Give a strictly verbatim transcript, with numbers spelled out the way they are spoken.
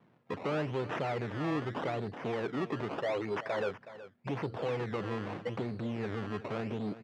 The fans were excited, he was excited for it. You could just tell he was kind of disappointed that his debut and his return didn't